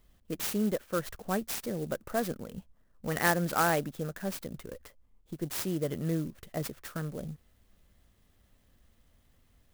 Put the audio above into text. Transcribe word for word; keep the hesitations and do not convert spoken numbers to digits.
It seemed at first quite still, but presently, when Adam's eye became accustomed to it, he could see that it moved as if trembling.